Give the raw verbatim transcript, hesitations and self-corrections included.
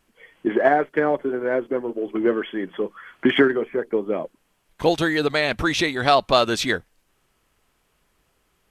is as talented and as memorable as we've ever seen. So be sure to go check those out. Colter, you're the man. Appreciate your help uh, this year.